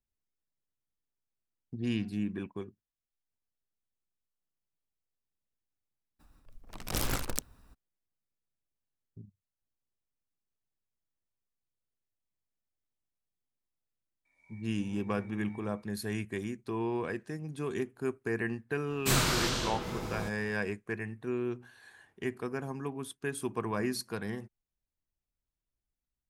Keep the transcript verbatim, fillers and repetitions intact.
जी जी बिल्कुल। जी ये बात भी बिल्कुल आपने सही कही। तो आई थिंक जो एक पेरेंटल जो एक लॉक होता है, या एक पेरेंटल, एक अगर हम लोग उस पे सुपरवाइज करें।